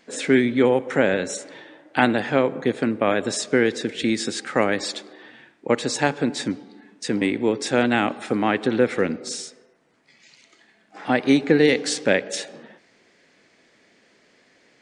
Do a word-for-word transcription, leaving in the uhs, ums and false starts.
through your prayers and the help given by the Spirit of Jesus Christ, what has happened to, to me will turn out for my deliverance. I eagerly expect